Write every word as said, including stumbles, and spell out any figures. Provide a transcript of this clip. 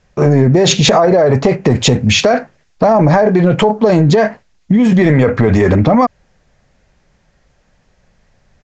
beş kişi ayrı ayrı tek tek çekmişler. Tamam mı? Her birini toplayınca yüz birim yapıyor diyelim, tamam mı?